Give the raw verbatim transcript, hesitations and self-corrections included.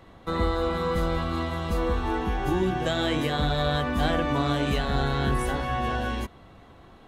budaya, dharma,